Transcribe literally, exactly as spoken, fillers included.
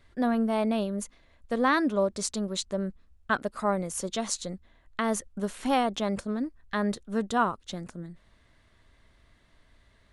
Knowing their names, the landlord distinguished them, at the coroner's suggestion, as the fair gentleman and the dark gentleman.